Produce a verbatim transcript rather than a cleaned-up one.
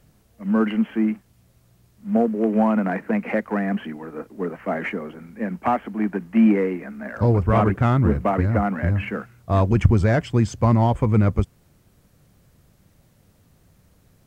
Emergency, Mobile One, and I think Heck Ramsey were the were the five shows, and, and possibly the D A in there. Oh, with, with Robert Bobby, Conrad. With Bobby yeah, Conrad, yeah. sure. Uh, which was actually spun off of an episode